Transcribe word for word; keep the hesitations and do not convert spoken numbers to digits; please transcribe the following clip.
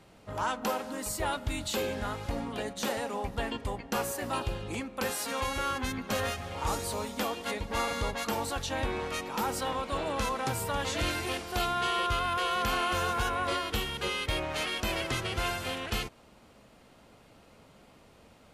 La guardo e si avvicina, un leggero vento passa e va, impressionante. Alzo gli occhi e guardo cosa c'è, casa vado ora sta città.